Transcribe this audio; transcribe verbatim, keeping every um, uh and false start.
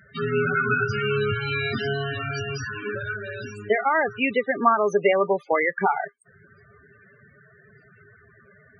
There are a few different models available for your car.